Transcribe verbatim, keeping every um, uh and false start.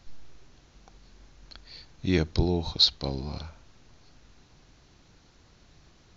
я плохо спала